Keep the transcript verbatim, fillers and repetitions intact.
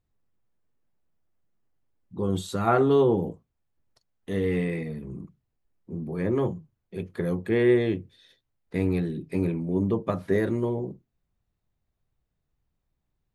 Gonzalo, eh, bueno, eh, creo que en el, en el mundo paterno